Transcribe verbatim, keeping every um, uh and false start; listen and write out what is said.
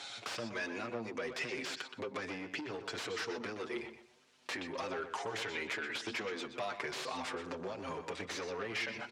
Some men, not only by taste, but by the appeal to social ability, to other coarser natures, the joys of Bacchus offer the one hope of exhilaration.